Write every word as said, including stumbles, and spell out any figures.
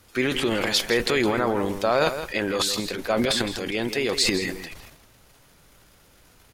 espíritu de respeto y buena voluntad en los intercambios entre Oriente y Occidente.